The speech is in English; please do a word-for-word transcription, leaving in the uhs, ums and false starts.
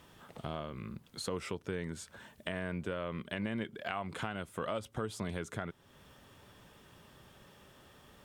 um, social things, and um, and then it, the album kind of for us personally has kind of